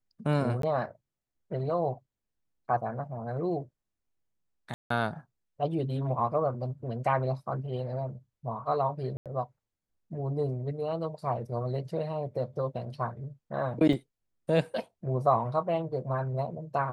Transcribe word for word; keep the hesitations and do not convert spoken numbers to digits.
อืมหนูเนี่ยเป็นโรคขาดสารอาหารนะลูกอ่าแล้วอยู่ดีหมอก็แบบมันเหมือนการเป็นละครเพลงนะแบบหมอก็ร้องเพลงบอกหมูหนึ่งเป็นเนื้อนมไข่ถั่วเมล็ดช่วยให้เติบโตแข็งขันอ่าอุ้ยเออหมูสองข้าวแป้งเปลือกมันและน้ำตา